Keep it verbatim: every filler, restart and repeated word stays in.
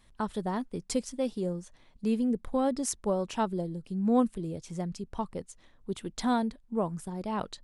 After that they took to their heels, leaving the poor despoiled traveller looking mournfully at his empty pockets, which were turned wrong side out.